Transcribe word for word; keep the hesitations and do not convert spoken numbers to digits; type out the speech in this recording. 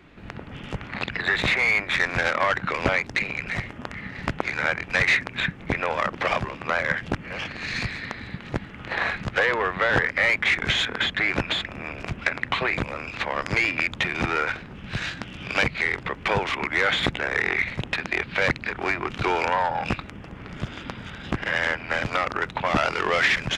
There's change in uh, Article nineteen, United Nations. You know our problem there. They were very anxious, uh, Stevenson and Cleveland, for me to uh, make a proposal yesterday to the effect that we would go along and uh, not require the Russians